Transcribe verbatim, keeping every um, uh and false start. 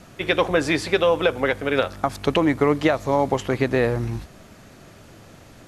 Και το έχουμε ζήσει και το βλέπουμε καθημερινά. Αυτό το μικρό και αθώο, όπως το έχετε